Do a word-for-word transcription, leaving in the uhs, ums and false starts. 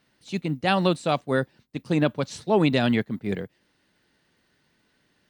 So you can download software to clean up what's slowing down your computer.